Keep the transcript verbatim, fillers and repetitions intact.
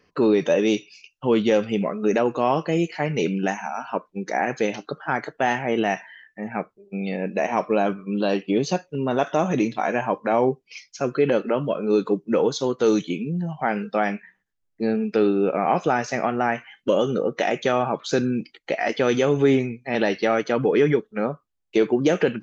Cười tại vì hồi giờ thì mọi người đâu có cái khái niệm là hả, học cả về học cấp hai cấp ba hay là ờ, học ờ, đại học là là kiểu sách mà laptop hay điện thoại ra học đâu. Sau cái đợt đó mọi người cũng đổ xô từ chuyển hoàn toàn, ừ, từ ờ, offline sang online, bỡ ngỡ cả cho học sinh, cả cho giáo viên hay là cho cho bộ giáo dục nữa, kiểu cũng giáo trình